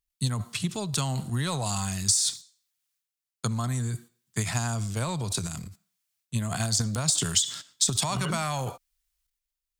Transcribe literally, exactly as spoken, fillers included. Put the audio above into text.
you know, people don't realize the money that they have available to them, you know, as investors. So talk mm-hmm. about